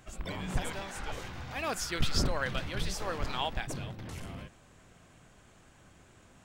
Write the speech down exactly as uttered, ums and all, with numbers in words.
I know it's Yoshi's Story, but Yoshi's Story wasn't all pastel.